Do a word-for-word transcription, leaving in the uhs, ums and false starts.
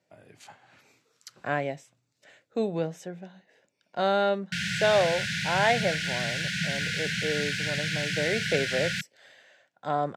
Ah, yes. Who will survive? Um, so I have one, and it is one of my very favorites. Um,